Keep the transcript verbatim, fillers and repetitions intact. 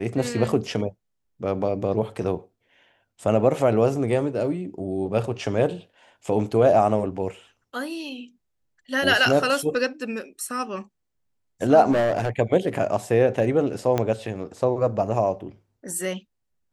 لقيت نفسي امم. باخد شمال. ب- ب- بروح كده اهو. فانا برفع الوزن جامد قوي وباخد شمال، فقمت واقع انا والبار. اي. لا لا لا، وسمعت خلاص صوت. بجد، م- صعبة. لا، صعبة. ما هكمل لك، اصل هي تقريبا الاصابه ما جاتش هنا، الاصابه جت بعدها على طول. ازاي؟